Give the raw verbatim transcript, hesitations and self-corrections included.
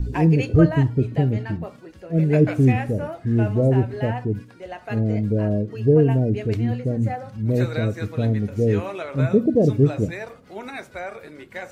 agrícola y también acuacultura. En este caso vamos a hablar de la parte acuícola. Bienvenido, licenciado. Muchas gracias por la invitación, la verdad es un placer. Una, estar en mi casa